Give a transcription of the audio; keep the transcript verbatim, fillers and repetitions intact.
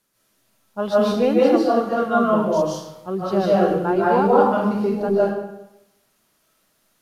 Els nivells s'alternen al bosc, el gel i l'aigua amb dificultat.